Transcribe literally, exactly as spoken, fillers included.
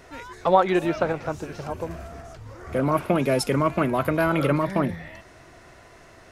I want you to do second attempt if you can help him. Get him off point, guys. Get him off point. Lock him down and get him off point.